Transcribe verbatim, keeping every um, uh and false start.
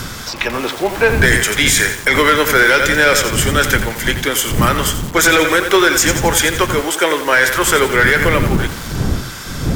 y que no les cumplen. De hecho, dice, el gobierno federal tiene la solución a este conflicto en sus manos, pues el aumento del cien por ciento que buscan los maestros se lograría con la publicación